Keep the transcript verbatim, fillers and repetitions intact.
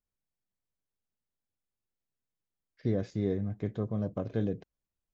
Sí, así es, más que todo con la parte electrónica.